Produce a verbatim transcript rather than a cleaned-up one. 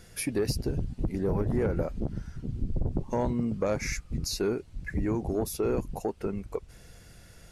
Au sud-est, il est relié à la Hornbachspitze puis au Grosser Krotenkopf.